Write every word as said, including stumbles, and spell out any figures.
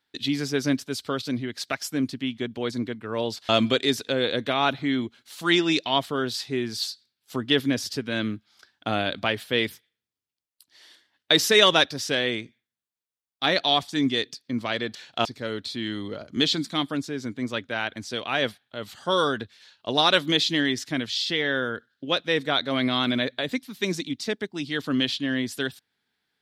Jesus isn't this person who expects them to be good boys and good girls, um, but is a, a God who freely offers his forgiveness to them uh, by faith. I say all that to say, I often get invited uh, to go to uh, missions conferences and things like that. And so I have have heard a lot of missionaries kind of share what they've got going on. And I, I think the things that you typically hear from missionaries, they're